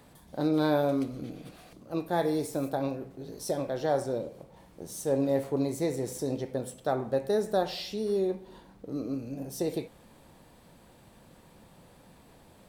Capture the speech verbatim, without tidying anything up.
În, în care ei sunt, se angajează să ne furnizeze sânge pentru Spitalul Bethesda și să efectueze